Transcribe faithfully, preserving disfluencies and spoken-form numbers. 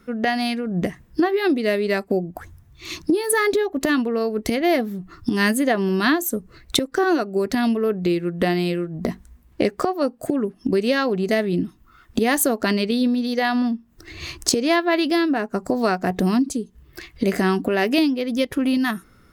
ludda ne ludda nabyo mbirabirako ggwe. Nyinza ntya okutambula obutereevu nga nzira mu maaso kyokka nga gw'otambula odda erudda n'erudda? Ekkovu ekkulu bwe lyawulira bino lyasooka ne liyimiriramu. Kye lyava ligamba akakovu akato nti, leka nkulage engeri gye tulina